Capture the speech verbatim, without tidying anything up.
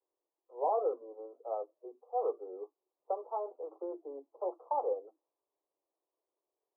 broader meanings of the caribou sometimes include the kilcottin,